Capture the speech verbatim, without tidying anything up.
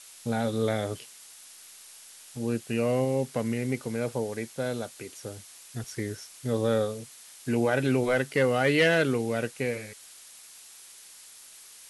La la Uy, pues yo, para mí, mi comida favorita es la pizza. Así es. O sea, lugar, lugar que vaya, lugar que,